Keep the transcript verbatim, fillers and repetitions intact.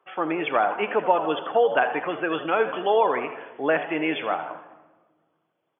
from Israel. Ichabod was called that because there was no glory left in Israel.